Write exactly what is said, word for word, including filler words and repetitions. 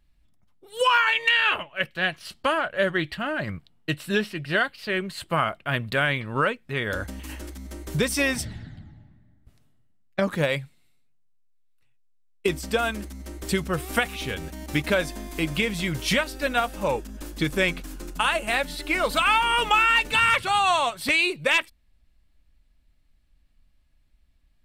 Why now? At that spot every time. It's this exact same spot. I'm dying right there. This is... Okay. It's done to perfection because it gives you just enough hope to think, I have skills. Oh my gosh! Oh, see? That's...